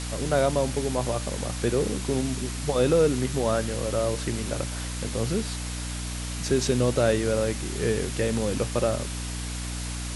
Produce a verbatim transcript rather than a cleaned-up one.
una gama un poco más baja nomás, pero con un modelo del mismo año, ¿verdad? O similar. Entonces, se, se nota ahí, ¿verdad? Que, eh, que hay modelos para,